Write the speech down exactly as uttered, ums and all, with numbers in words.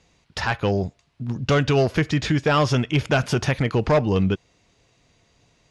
tackle, don't do all fifty-two thousand if that's a technical problem, but